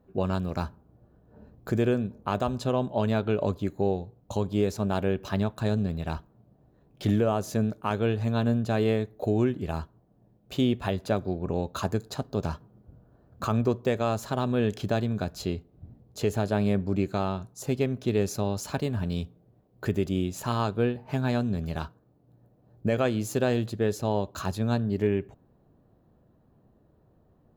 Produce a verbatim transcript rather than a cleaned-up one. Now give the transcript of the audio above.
원하노라. 그들은 아담처럼 언약을 어기고 거기에서 나를 반역하였느니라. 길르앗은 악을 행하는 자의 고을이라. 피 발자국으로 가득 찼도다. 강도 떼가 사람을 기다림같이 제사장의 무리가 세겜길에서 살인하니 그들이 사악을 행하였느니라. 내가 이스라엘 집에서 가증한 일을